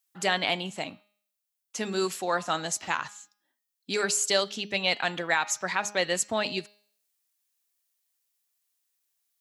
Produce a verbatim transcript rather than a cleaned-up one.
done anything to move forth on this path. You are still keeping it under wraps. Perhaps by this point, you've